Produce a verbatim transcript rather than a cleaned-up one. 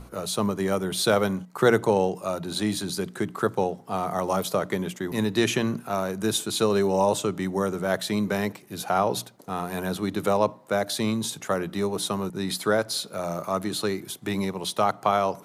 uh, some of the other seven critical uh, diseases that could cripple uh, our livestock industry. In addition, uh, this facility will also be where the vaccine bank is housed. Uh, and as we develop vaccines to try to deal with some of these threats, uh, obviously being able to stockpile